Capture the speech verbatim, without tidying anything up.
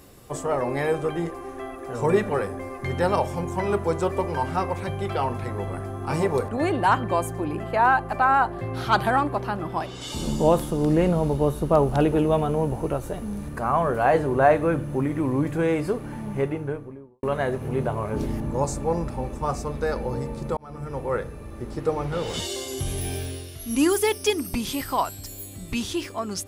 ৰঙেৰে যদি ভৰি পৰে তেতিয়াহ'লে অসমখনলৈ পৰ্যটক নহা কথা কি কাৰণ থাকিব পাৰে আহিবই দুই লাখ গছ পুলি সেয়া এটা সাধাৰণ কথা নহয় গছ ৰুলেই নহ'ব গছজোপা উভালি পেলোৱা মানুহ বহুত আছে গাঁৱৰ ৰাইজ ওলাই গৈ পুলিটো ৰুই থৈ আহিছোঁ সেইদিন ধৰি পুলি ৰুলা নাই আজি পুলি ডাঙৰ হৈ গৈছে গছ বন ধ্বংস আচলতে অশিক্ষিত মানুহে নকৰে শিক্ষিত মানুহে কৰে নিউজ এইটিন বিশেষত বিশেষ অনুষ্ঠান